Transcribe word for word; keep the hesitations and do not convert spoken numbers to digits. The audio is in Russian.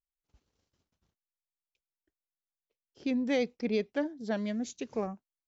хендай крета замена стекла